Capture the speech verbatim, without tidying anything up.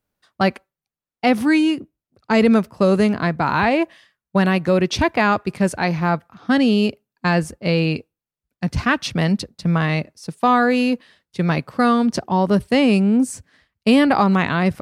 Like every item of clothing I buy, when I go to checkout, because I have Honey as a attachment to my Safari, to my Chrome, to all the things, and on my iPhone,